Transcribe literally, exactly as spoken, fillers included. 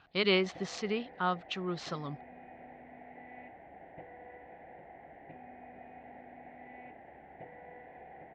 It is the city of Jerusalem.